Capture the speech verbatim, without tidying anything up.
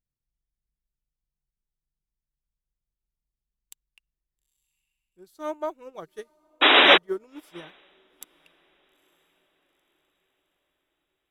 Nsɔmba ho nwɔtwe na aduonum nsia.